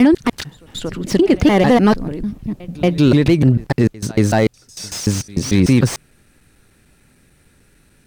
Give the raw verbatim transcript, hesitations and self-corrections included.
don't so to think that not is is is